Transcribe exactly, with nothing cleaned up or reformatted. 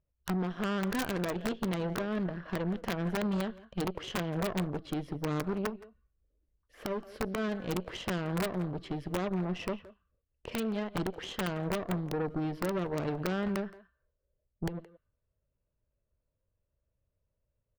Amahanga agari haihi na Uganda harimu Tanzania erikushangwa omu bukiizi bwa buryo, South Sudan erikushangwa omu bukiizi bwa bumosho, Kenya erikushangwa omu burugwizooba bwa Uganda,